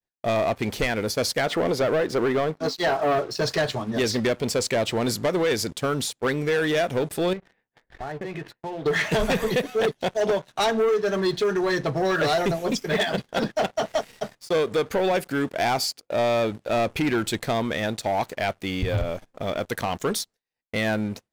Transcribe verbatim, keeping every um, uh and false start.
uh, up in Canada. Saskatchewan, is that right? Is that where you're going? Uh, yeah, uh, Saskatchewan, yes. Yeah, it's going to be up in Saskatchewan. Is, by the way, has it turned spring there yet, hopefully? I think it's colder. Although I'm worried that I'm going to be turned away at the border. I don't know what's going to happen. So the pro-life group asked uh, uh, Peter to come and talk at the uh, uh, at the conference, and